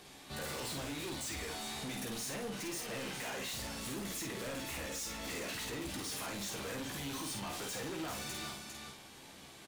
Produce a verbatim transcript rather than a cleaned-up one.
Rosmarin Luziger mit dem Seltis Berggeist. Luziger Bergkäse, hergestellt aus feinster Bergmilch aus dem Appenzeller Land.